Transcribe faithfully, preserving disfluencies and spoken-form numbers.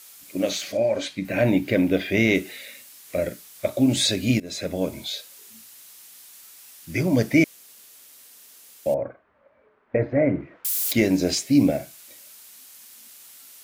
un esforç titànic que hem de fer per aconseguir de ser bons. Déu mateix és ell qui ens estima